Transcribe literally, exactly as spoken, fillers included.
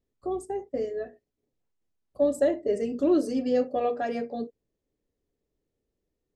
Com certeza, com certeza. Inclusive, eu colocaria com